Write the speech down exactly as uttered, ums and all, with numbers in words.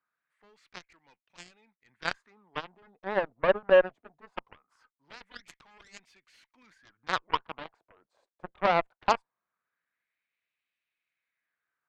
Full spectrum of planning, investing, lending, and money management disciplines. Leverage Corient's exclusive network of experts to craft custom